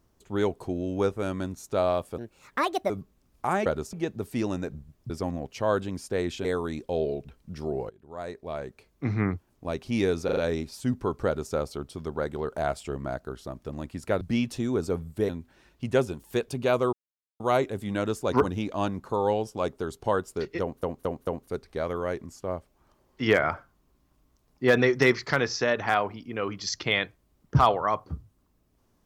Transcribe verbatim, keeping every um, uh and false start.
real cool with him and stuff. And I get the I get the feeling that his own little charging station, very old droid, right? Like, mm-hmm. like he is a super predecessor to the regular astromech or something. Like he's got B two as a very, he doesn't fit together, right? If you notice, like when he uncurls, like there's parts that don't don't don't don't fit together, right, and stuff. Yeah, yeah, and they they've kind of said how he, you know, he just can't power up